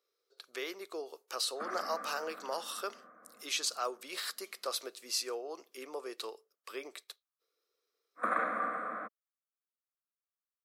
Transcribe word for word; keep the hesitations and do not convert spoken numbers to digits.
weniger personenabhängig machen, ist es auch wichtig, dass man die Vision immer wieder bringt.